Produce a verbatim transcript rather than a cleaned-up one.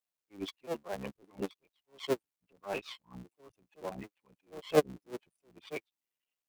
He was killed by an improvised explosive device on the fourth of July, twenty oh seven, at the age of thirty-six.